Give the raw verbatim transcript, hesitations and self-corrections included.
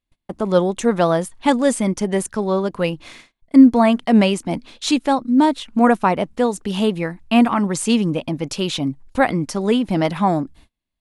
The little Travillas had listened to this colloquy in blank amazement. She felt much mortified at Phil's behavior and on receiving the invitation, threatened to leave him at home.